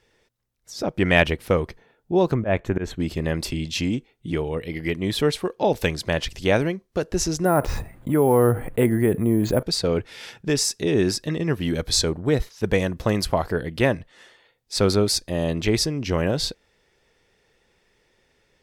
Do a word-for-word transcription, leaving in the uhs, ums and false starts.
Sup, you magic folk. Welcome back to This Week in M T G, your aggregate news source for all things Magic the Gathering, but this is not your aggregate news episode. This is an interview episode with the band Planeswalker again. Sozos and Jason join us.